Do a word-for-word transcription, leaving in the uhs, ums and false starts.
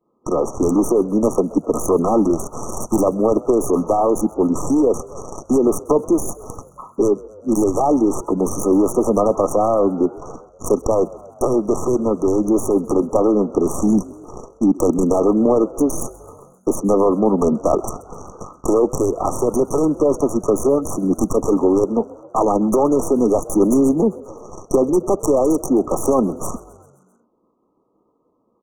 tras el uso de minas antipersonales y la muerte de soldados y policías y de los propios eh, ilegales, como sucedió esta semana pasada, donde cerca de tres decenas de ellos se enfrentaron entre sí y terminaron muertos, es un error monumental. Creo que hacerle frente a esta situación significa que el gobierno abandone ese negacionismo y admita que hay equivocaciones.